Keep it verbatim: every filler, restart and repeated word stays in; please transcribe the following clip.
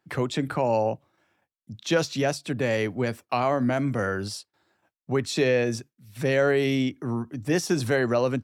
coaching call just yesterday with our members, which is very, this is very relevant